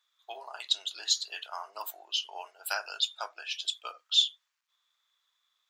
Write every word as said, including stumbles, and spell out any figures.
All items listed are novels or novellas published as books.